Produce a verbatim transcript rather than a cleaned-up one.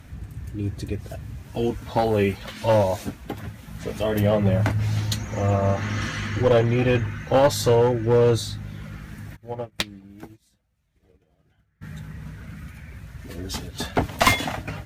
Need to get that old pulley off, so it's already on there. Uh, what I needed also was one of these. Where is it?